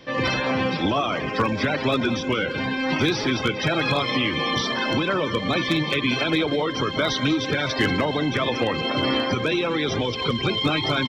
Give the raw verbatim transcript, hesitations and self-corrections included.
Live from Jack London Square, this is the ten o'clock News, winner of the nineteen eighty Emmy Award for Best Newscast in Northern California. The Bay Area's most complete nighttime